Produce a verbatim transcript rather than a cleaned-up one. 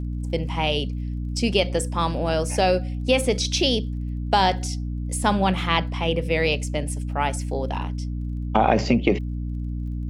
been paid to get this palm oil. So yes, it's cheap, but someone had paid a very expensive price for that. I think if